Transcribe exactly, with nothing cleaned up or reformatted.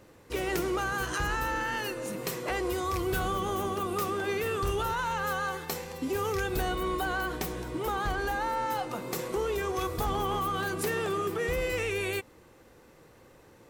In my eyes, and you'll know who you are. You'll remember my love, who you were born to be.